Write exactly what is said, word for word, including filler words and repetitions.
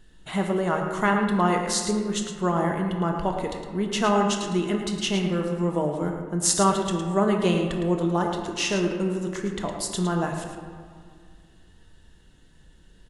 Heavily I crammed my extinguished briar into my pocket, recharged the empty chamber of the revolver, and started to run again toward a light that showed over the treetops to my left.